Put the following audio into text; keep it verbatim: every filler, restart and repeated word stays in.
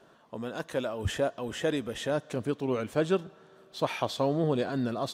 ومن أكل أو أو شرب شاكا في طلوع الفجر صح صومه، لأن الأصل